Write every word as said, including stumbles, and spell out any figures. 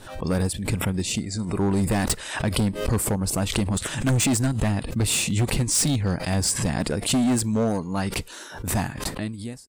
Well, it has been confirmed that she is literally that, a game performer slash game host. No, she's not that, but she, you can see her as that. Like, she is more like that. And yes,